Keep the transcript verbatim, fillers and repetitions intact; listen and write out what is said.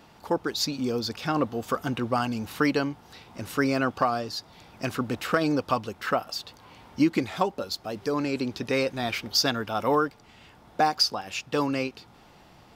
corporate C E Os accountable for undermining freedom and free enterprise and for betraying the public trust. You can help us by donating today at national center dot org backslash donate.